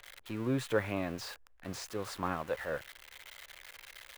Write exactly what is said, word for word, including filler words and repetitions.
He loosed her hands and still smiled at her.